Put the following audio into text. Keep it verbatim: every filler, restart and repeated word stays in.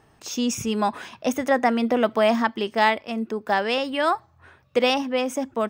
muchísimo. Este tratamiento lo puedes aplicar en tu cabello tres veces por